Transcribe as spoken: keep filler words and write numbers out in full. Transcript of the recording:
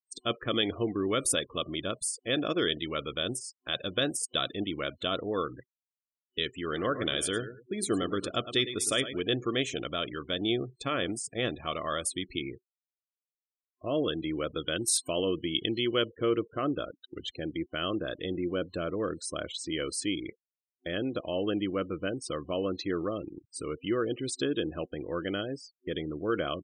upcoming Homebrew Website Club meetups, and other IndieWeb events at events dot indieweb dot org. If you're an organizer, please remember to update the site with information about your venue, times, and how to R S V P. All IndieWeb events follow the IndieWeb Code of Conduct, which can be found at indieweb dot org slash C O C. And all IndieWeb events are volunteer-run, so if you are interested in helping organize, getting the word out,